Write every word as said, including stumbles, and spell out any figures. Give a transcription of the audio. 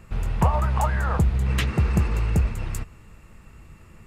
Loud and clear.